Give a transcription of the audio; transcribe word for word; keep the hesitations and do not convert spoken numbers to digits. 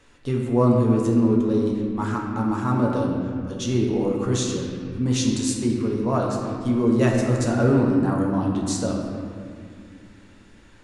Give one who is inwardly a Mohammedan, a Jew or a Christian permission to speak what he likes. He will yet utter only narrow-minded stuff.